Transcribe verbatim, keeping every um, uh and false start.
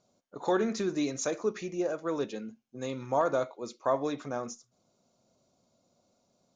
According to the "Encyclopedia of Religion", the name Marduk was probably pronounced